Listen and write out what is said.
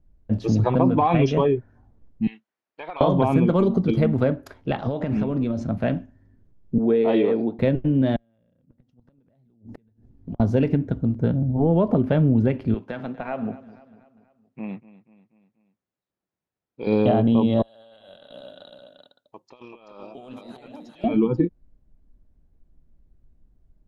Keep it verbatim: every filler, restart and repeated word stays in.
كانش بس كان مهتم غصب عنه بحاجه. شويه. مم. ده كان اه غصب بس عنه انت برضه كنت بتحبه، الفيلم. فاهم؟ لا هو كان مم. خمرجي مثلا، فاهم؟ و... ايوه. وكان مع ذلك انت كنت هو بطل، فاهم؟ وذكي وبتاع، فانت حابه. مم. آه طب، يعني آه، هضطر آه، قول. اقفل دلوقتي.